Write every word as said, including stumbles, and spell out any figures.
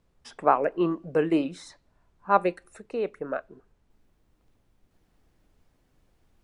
Skoalle yn Belize haw ik ferkeapje moatten.